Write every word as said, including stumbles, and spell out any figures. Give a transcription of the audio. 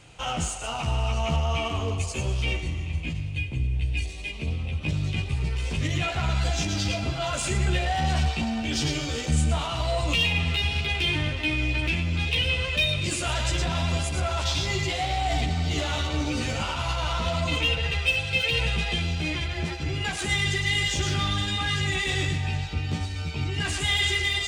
Остался жить. Я так хочу, чтоб на земле и жил, и знал. И за тебя в тот страшный день я умирал. На свете нет чужой войны, на свете нет